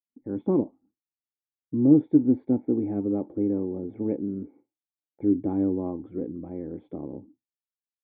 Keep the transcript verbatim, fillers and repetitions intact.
Aristotle. Most of the stuff that we have about Plato was written through dialogues written by Aristotle.